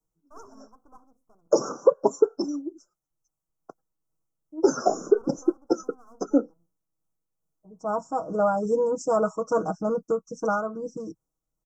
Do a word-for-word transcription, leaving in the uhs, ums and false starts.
انت عارفة لو عايزين نمشي على خطى الأفلام التركي في العربي، في